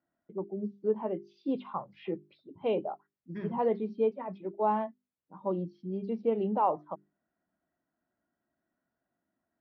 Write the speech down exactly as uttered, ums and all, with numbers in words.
这个公司它的气场是匹配的，以及它的这些价值观，然后以及这些领导层。